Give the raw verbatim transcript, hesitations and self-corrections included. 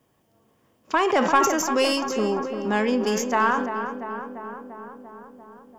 Find the fastest way to Marine Vista.